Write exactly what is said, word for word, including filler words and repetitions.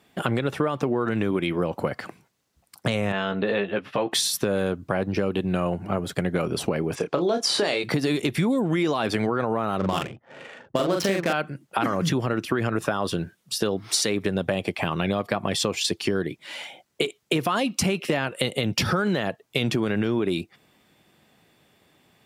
I'm going to throw out the word annuity real quick. And uh, folks, the Brad and Joe didn't know I was going to go this way with it. But let's say, because if you were realizing we're going to run out of money, but let's say I've got, I don't know, two hundred, three hundred thousand still saved in the bank account. I know I've got my Social Security. If I take that and, and turn that into an annuity,